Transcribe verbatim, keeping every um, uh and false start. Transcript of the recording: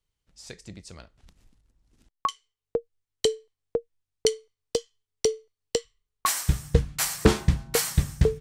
sixty beats a minute.